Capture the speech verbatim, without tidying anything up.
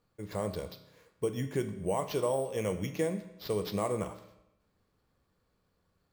new content. But you could watch it all in a weekend, so it's not enough.